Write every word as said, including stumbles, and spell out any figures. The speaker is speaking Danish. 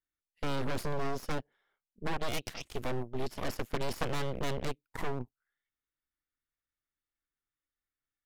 øh, hos en ledelse, hvor det ikke rigtig var muligt, altså fordi så man, man ikke kunne